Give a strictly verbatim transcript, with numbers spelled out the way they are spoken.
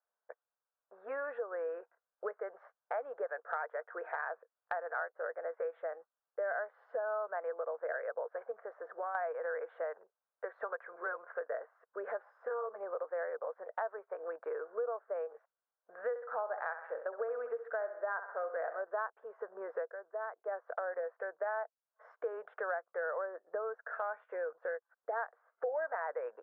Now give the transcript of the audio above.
usually within any given project we have at an arts organization, there are so many little variables. I think this is why iteration, there's so much room for this. We have so many little variables in everything we do, little things. This call to action, the way we describe that program or that piece of music or that guest artist or that stage director or those costumes or that formatting,